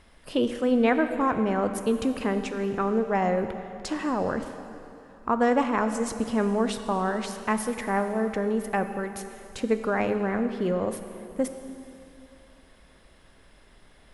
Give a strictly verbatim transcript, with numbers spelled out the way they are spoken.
Keighley never quite melts into country on the road to Haworth, although the houses become more sparse as the traveler journeys upwards to the grey round hills. The